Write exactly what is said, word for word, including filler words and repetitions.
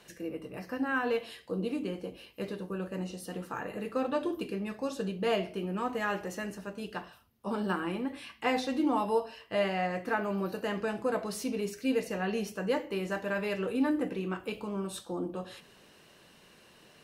Iscrivetevi al canale, condividete, è tutto quello che è necessario fare. Ricordo a tutti che il mio corso di belting, note alte senza fatica online, esce di nuovo eh, tra non molto tempo. È ancora possibile iscriversi alla lista di attesa per averlo in anteprima e con uno sconto.